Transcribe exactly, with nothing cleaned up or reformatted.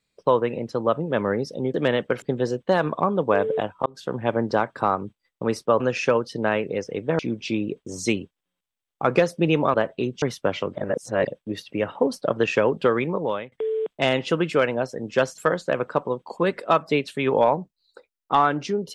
clothing into loving memories and youth a minute, but you can visit them on the web at hugs from heaven dot com. And we spell in the show tonight is a very U G Z. Our guest medium on that H very special, and that's uh, used to be a host of the show, Doreen Malloy, and she'll be joining us. And just first, I have a couple of quick updates for you all. On June